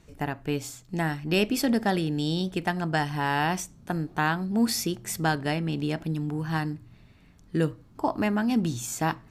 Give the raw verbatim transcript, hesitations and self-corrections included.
terapis. Nah, di episode kali ini kita ngebahas tentang musik sebagai media penyembuhan. Loh, kok memangnya bisa?